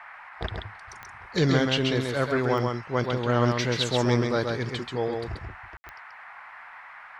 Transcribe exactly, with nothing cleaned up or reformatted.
Imagine if everyone went around transforming lead into gold.